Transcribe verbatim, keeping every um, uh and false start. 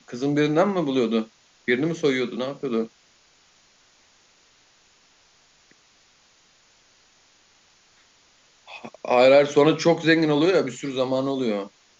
Kızın birinden mi buluyordu? Birini mi soyuyordu? Ne yapıyordu? Hayır hayır, sonra çok zengin oluyor ya, bir sürü zamanı oluyor.